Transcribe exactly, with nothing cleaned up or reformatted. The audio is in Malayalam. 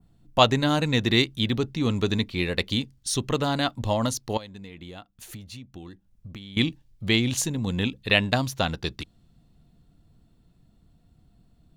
പതിനാറിനെതിരെ ഇരുപത്തിയൊൻപതിന് കീഴടക്കി സുപ്രധാന ബോണസ് പോയിന്റ് നേടിയ ഫിജി പൂൾ ബിയിൽ വെയിൽസിന് മുന്നിൽ രണ്ടാം സ്ഥാനത്തെത്തി.